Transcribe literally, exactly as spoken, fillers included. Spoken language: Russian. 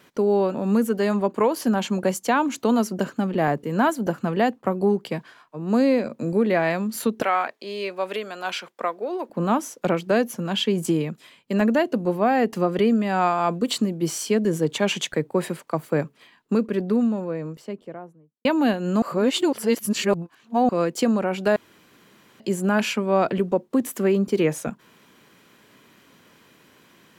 то мы задаем вопросы нашим гостям, что нас вдохновляет. И нас вдохновляют прогулки. Мы гуляем с утра, и во время наших прогулок у нас рождаются наши идеи. Иногда это бывает во время обычной беседы за чашечкой кофе в кафе. Мы придумываем всякие разные темы, но темы рождаются из нашего любопытства и интереса.